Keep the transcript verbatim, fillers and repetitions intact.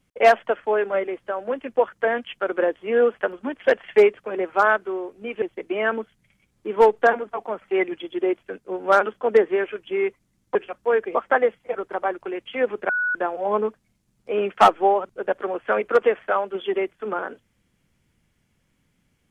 Esta foi uma eleição muito importante para o Brasil, estamos muito satisfeitos com o elevado nível que recebemos e voltamos ao Conselho de Direitos Humanos com desejo de, de apoio e fortalecer o trabalho coletivo, o trabalho da ONU em favor da promoção e proteção dos direitos humanos.